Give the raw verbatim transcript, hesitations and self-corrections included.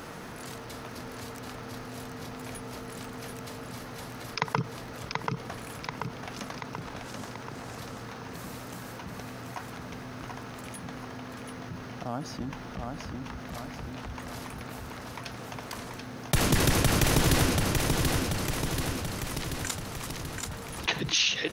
Ah, sim, ah, sim, ah, sim. Good shit.